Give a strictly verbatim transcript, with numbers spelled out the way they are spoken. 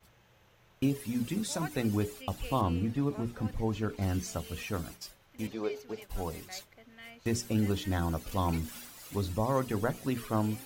If you do something with aplomb, you do it with composure and self-assurance. You do it with poise. This English noun aplomb was borrowed directly from